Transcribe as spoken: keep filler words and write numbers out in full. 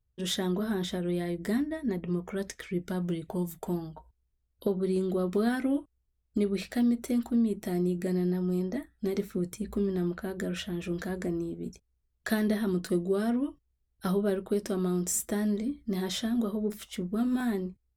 rushangwa aha nsharo ya Uganda na Democratic Republic of Congo. Oburingwa bwarwo nibuhika mita enkumi itaano igana na mwenda nari fuuti ikumi na mukaaga rushanju nkaaga n'ibiri. Kandi aha mutwe gwarwo aho barikwetwa Mount Stanley nihashangwaho obufuki bw'amaani